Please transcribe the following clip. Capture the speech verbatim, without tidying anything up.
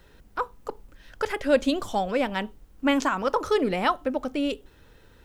เอ้าก็ก็ถ้าเธอทิ้งของไว้อย่างนั้นแมงสาบมันก็ต้องขึ้นอยู่แล้วเป็นปกติ